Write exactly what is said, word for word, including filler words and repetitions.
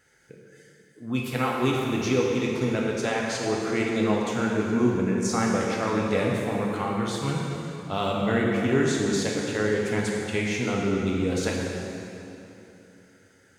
We cannot wait for the G O P to clean up its act, so we're creating an alternative movement. And it's signed by Charlie Dent, former congressman, uh, Mary Peters, who was Secretary of Transportation under the uh, Secretary